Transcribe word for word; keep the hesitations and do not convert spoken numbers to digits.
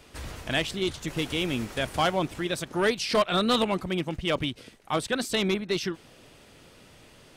And actually, H two K Gaming, they're five on three. That's a great shot. And another one coming in from P L P. I was going to say maybe they should